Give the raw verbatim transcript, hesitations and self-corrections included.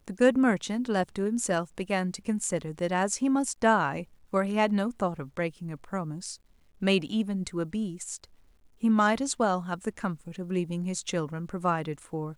The good merchant, left to himself, began to consider that as he must die, for he had no thought of breaking a promise, made even to a beast, he might as well have the comfort of leaving his children provided for,